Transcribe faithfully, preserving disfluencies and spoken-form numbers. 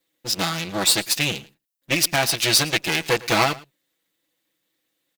nine or sixteen. These passages indicate that God